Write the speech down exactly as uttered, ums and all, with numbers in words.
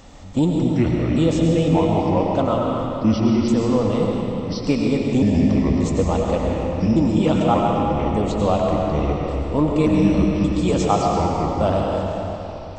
तीन टूटे ये असल में मोनोक्लॉक का नाम है, इस वजह से उन्होंने इसके लिए तीन इस्तेमाल कर रहे हैं। लेकिन ये अखलाक जो इस्तेमाल करते हैं उनके लिए की असास होता है